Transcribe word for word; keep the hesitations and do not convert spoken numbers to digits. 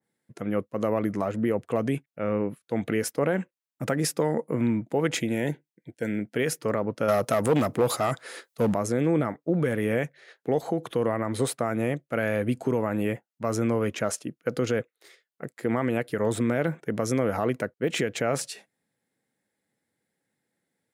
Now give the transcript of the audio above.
tam neodpadávali dlažby, obklady v tom priestore. A takisto po väčšine ten priestor, alebo teda tá vodná plocha toho bazénu nám uberie plochu, ktorá nám zostane pre vykurovanie bazénovej časti. Pretože ak máme nejaký rozmer tej bazénovej haly, tak väčšia časť